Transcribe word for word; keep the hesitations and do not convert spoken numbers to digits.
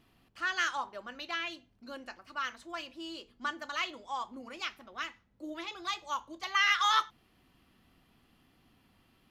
ถ้าลาออกเดี๋ยวมันไม่ได้เงินจากรัฐบาลมาช่วยพี่มันจะมาไล่หนูออกหนูน่ะอยากจะแบบว่ากูไม่ให้มึงไล่กูออกกูจะลาออก